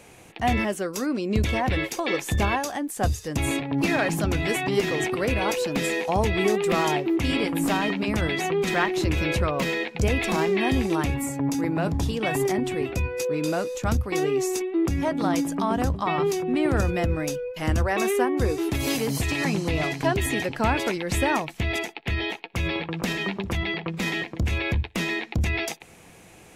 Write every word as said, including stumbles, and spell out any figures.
and has a roomy new cabin full of style and substance. Here are some of this vehicle's great options: all-wheel drive, heated side mirrors, traction control, daytime running lights, remote keyless entry, remote trunk release, headlights auto off, mirror memory, panorama sunroof, heated steering wheel. Come see the car for yourself.